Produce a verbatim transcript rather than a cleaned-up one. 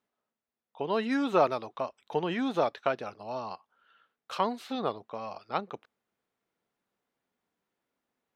このユーザーなのか、このユーザーって書いてあるのは、関数なのか、なんか